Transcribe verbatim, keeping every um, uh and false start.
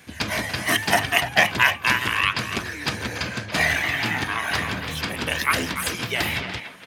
Ich bin bereit, Ziege.